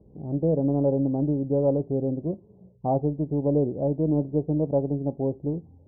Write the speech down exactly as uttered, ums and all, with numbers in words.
అంటే రెండు వందల రెండు మంది ఉద్యోగాల్లో చేరేందుకు ఆసక్తి చూపలేదు. అయితే నోటిఫికేషన్లో ప్రకటించిన పోస్టులు